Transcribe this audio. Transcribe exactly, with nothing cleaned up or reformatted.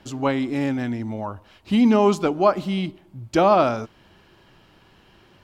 his way in anymore. He knows that what he does